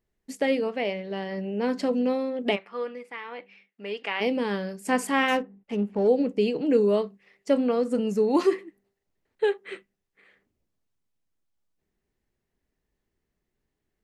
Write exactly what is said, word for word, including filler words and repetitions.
Homestay có vẻ là nó trông nó đẹp hơn hay sao ấy. Mấy cái mà xa xa thành phố một tí cũng được. Trông nó rừng rú.